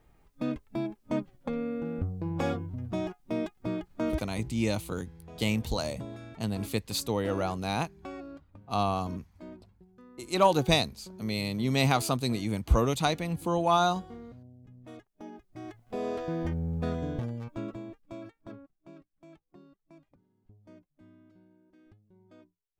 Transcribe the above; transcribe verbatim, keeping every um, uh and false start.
with an idea for gameplay and then fit the story around that. Um, it, it all depends. I mean, you may have something that you've been prototyping for a while.